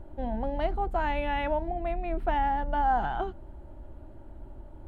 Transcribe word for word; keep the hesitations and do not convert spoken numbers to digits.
มึงไม่เข้าใจไงเพราะมึงไม่มีแฟนอ่ะ